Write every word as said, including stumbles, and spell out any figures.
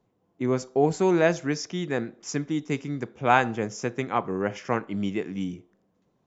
it was also less risky than simply taking the plunge and setting up a restaurant immediately